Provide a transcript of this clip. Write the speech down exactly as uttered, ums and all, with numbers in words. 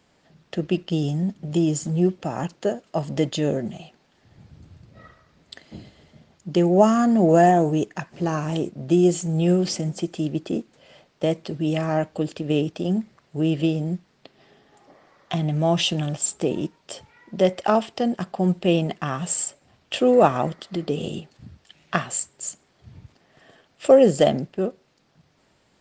to begin this new part of the journey. The one where we apply this new sensitivity that we are cultivating within an emotional state that often accompany us throughout the day. Asks. For example,